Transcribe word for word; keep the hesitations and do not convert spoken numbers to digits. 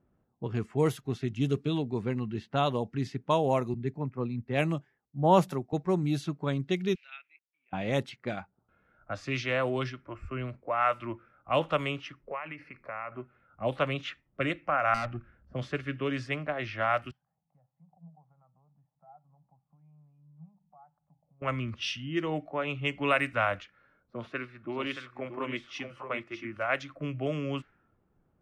O reforço concedido pelo governo do estado ao principal órgão de controle interno mostra o compromisso com a integridade e a ética. A C G E hoje possui um quadro altamente qualificado, altamente preparado, são servidores engajados, que assim como o governador do estado não possuem nenhum pacto com a mentira ou com a irregularidade. São servidores, são servidores comprometidos, comprometidos com a integridade e com bom uso